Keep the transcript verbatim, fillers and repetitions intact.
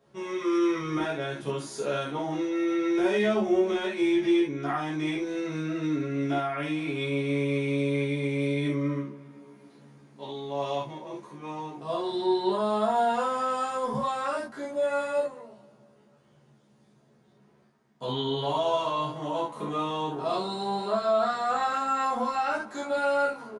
ثم لتسألن يومئذ عن النعيم. الله أكبر. الله أكبر. الله أكبر. الله أكبر.